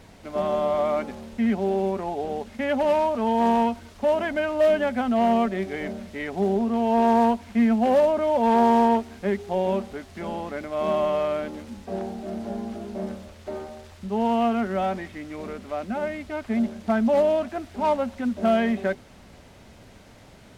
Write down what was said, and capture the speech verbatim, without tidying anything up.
I horo, i horo, kori millennia canardigim, i horo, i horo, ik perfectionen van. Door rani signoret van eigen, hij morgen alles kan zijn.